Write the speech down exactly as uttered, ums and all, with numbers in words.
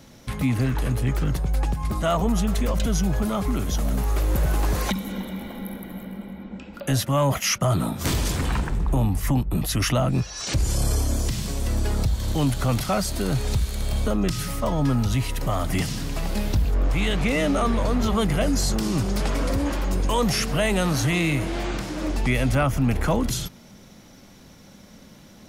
die Welt entwickelt. Darum sind wir auf der Suche nach Lösungen. Es braucht Spannung, um Funken zu schlagen. Und Kontraste, damit Formen sichtbar werden. Wir gehen an unsere Grenzen und sprengen sie. Wir entwerfen mit Codes